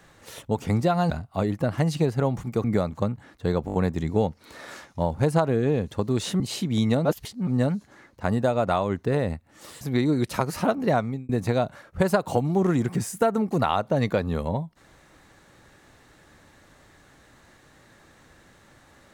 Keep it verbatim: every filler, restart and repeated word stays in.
뭐 굉장한, 아, 일단 한식의 새로운 품격 교환권 저희가 보내드리고, 어, 회사를 저도 십이 년, 십삼 년 다니다가 나올 때, 이거, 이거 자꾸 사람들이 안 믿는데 제가 회사 건물을 이렇게 쓰다듬고 나왔다니까요.